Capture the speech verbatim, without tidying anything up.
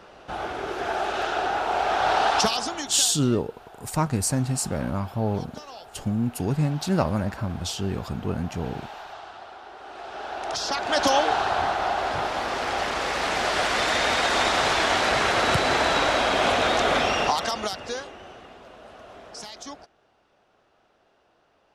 是发给三千四百人，然后从昨天今天早上来看，我们是有很多人就